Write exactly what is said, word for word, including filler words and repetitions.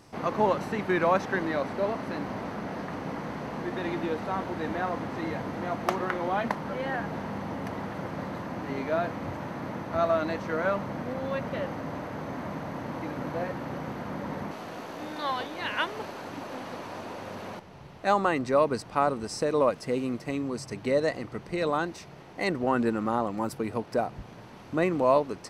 I'll call it seafood ice cream, the old scallops, and we better give you a sample there, Mel. I can see your mouth watering away. Yeah. There you go. A la naturel. Wicked. Get it with that. Oh, yum. Our main job as part of the satellite tagging team was to gather and prepare lunch and wind in a marlin once we hooked up. Meanwhile, the